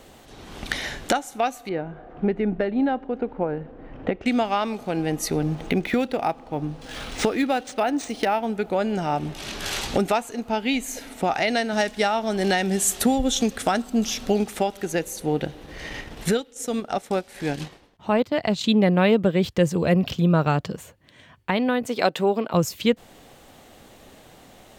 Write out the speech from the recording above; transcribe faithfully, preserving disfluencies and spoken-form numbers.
Das, was wir mit dem Berliner Protokoll, der Klimarahmenkonvention, dem Kyoto-Abkommen vor über zwanzig Jahren begonnen haben und was in Paris vor eineinhalb Jahren in einem historischen Quantensprung fortgesetzt wurde, wird zum Erfolg führen. Heute erschien der neue Bericht des U N-Klimarates. einundneunzig Autoren aus vier